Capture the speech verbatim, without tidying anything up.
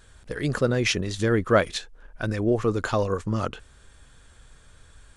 Their inclination is very great, and their water the colour of mud.